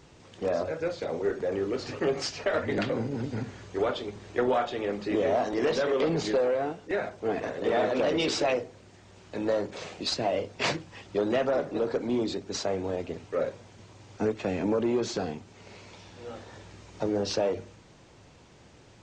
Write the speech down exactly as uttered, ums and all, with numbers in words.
Yeah. That does sound weird, Ben. You're listening in stereo. You're watching. You're watching M T V. Yeah, and you're listening in stereo. Yeah. Right. And, yeah, and then you say, and then you say, you'll never look at music the same way again. Right. Okay. And what are you saying? I'm going to say,